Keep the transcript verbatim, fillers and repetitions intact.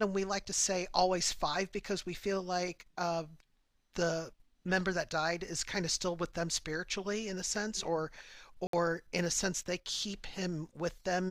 and we like to say always five because we feel like uh, the member that died is kind of still with them spiritually in a sense, or or in a sense they keep him with them